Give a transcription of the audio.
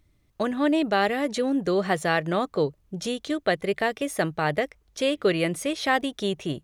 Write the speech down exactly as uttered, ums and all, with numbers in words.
उन्होंने बारह जून दो हजार नौ को जी क्यू पत्रिका के संपादक चे कुरियन से शादी की थी।